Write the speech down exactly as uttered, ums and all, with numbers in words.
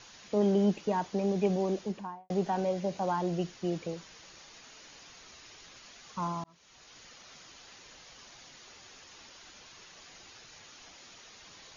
तो ली थी आपने, मुझे बोल उठाया भी था, मेरे से सवाल भी किए थे। हाँ।